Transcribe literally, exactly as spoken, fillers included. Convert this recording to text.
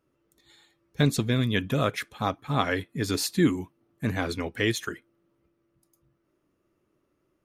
Pennsylvania Dutch pot pie is a stew and has no pastry.